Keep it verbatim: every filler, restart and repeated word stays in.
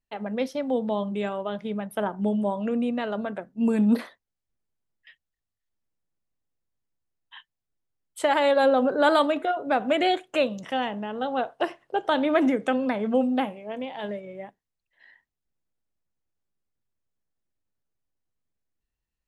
แต่มันไม่ใช่มุมมองเดียวบางทีมันสลับมุมมองนู่นนี่นั่นแล้วมันแบบมึนใช่แล้วเราแล้วเราไม่ก็แบบไม่ได้เก่งขนาดนั้นแล้วแบบเอ้ยแล้วตอนนี้มันอยู่ตรงไหนมุมไหนวะเนี่ยอะไรอย่างเงี้ย